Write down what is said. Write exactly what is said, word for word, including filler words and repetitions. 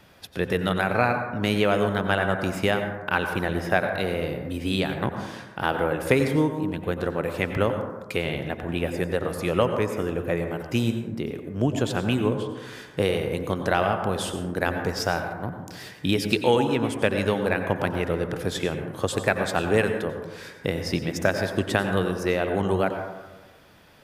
Os pretendo narrar, me he llevado una mala noticia al finalizar eh, mi día, ¿no? Abro el Facebook y me encuentro, por ejemplo, que en la publicación de Rocío López o de Leocadio Martín, de muchos amigos, eh, encontraba pues un gran pesar, ¿no? Y es que hoy hemos perdido un gran compañero de profesión, José Carlos Alberto. Eh, si me estás escuchando desde algún lugar